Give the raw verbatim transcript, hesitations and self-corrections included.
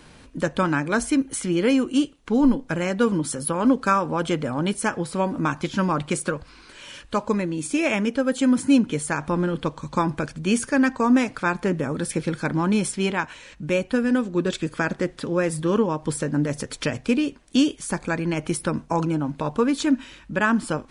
Da to naglasim, sviraju i punu redovnu sezonu kao vođe deonica u svom matičnom orkestru. Tokom emisije emitovat ćemo snimke sa pomenutog kompakt diska na kome kvartet Beogradske filharmonije svira Beethovenov gudački kvartet u Es-duru opus sedamdeset četiri i sa klarinetistom Ognjenom Popovićem Brahmsov